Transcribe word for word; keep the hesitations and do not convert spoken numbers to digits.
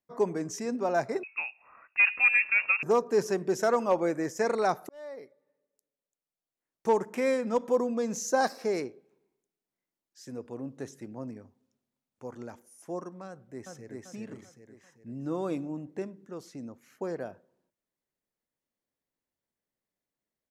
convenciendo a la gente. Los sacerdotes empezaron a obedecer la fe. ¿Por qué? No por un mensaje, sino por un testimonio, por la forma de servir, no en un templo, sino fuera.